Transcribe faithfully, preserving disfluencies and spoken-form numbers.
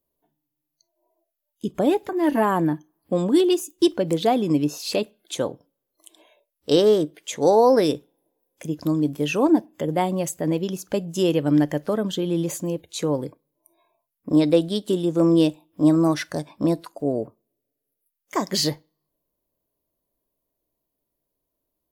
И поэтому рано умылись и побежали навещать пчел. «Эй, пчелы!» — крикнул медвежонок, когда они остановились под деревом, на котором жили лесные пчелы. «Не дадите ли вы мне немножко медку?» «Как же!»